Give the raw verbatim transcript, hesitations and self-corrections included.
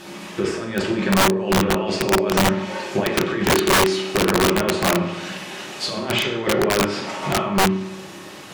the sunniest week in the world, but also wasn't like the previous weeks where there was no sun. So I'm not sure what it was. Um,